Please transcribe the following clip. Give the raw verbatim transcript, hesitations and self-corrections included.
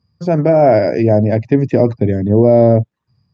مثلًا بقى يعني activity أكتر يعني هو